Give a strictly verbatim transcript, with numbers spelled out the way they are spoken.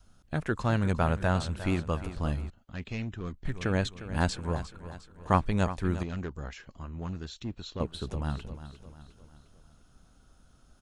After climbing about a thousand feet above the plain, I came to a picturesque mass of rock cropping up through the underbrush on one of the steepest slopes of the mountain.